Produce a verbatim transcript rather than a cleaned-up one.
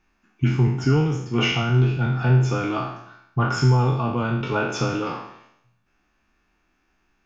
Die Funktion ist wahrscheinlich ein Einzeiler, maximal aber ein Dreizeiler.